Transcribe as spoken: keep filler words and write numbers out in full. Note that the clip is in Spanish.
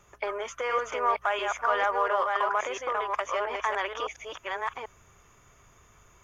En este último país colaboró con varias publicaciones anarquistas.